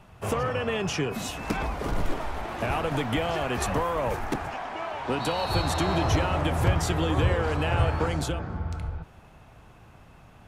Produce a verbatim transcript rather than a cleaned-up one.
Third and inches. Out of the gun, it's Burrow. The Dolphins do the job defensively there, and now it brings up